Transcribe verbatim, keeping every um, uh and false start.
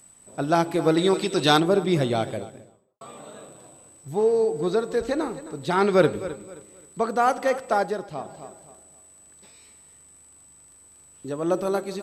अल्लाह के वलियों की तो जानवर भी हया करते, वो गुजरते थे ना तो जानवर भी। बगदाद का एक ताजर था, जब अल्लाह ताला किसी